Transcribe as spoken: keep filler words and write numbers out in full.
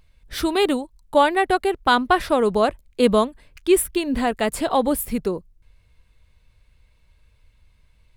সুমেরু কর্ণাটকের পাম্পা সরোবর এবং কিষ্কিন্ধার কাছে অবস্থিত।